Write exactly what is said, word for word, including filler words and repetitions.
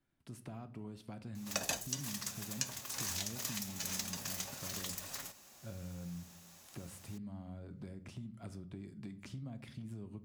das dadurch weiterhin im Team präsent zu halten, wenn man auch gerade ähm, das Thema der Klima, also die, die Klimakrise rückt